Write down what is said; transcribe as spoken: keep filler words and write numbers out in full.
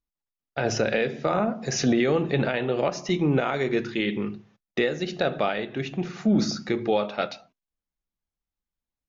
Als er elf war, ist Leon in einen rostigen Nagel getreten, der sich dabei durch den Fuß gebohrt hat.